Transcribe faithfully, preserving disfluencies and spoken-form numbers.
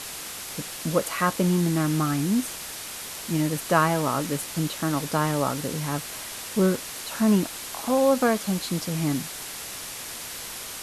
what's happening in our minds, you know, this dialogue, this internal dialogue that we have, we're turning all of our attention to Him.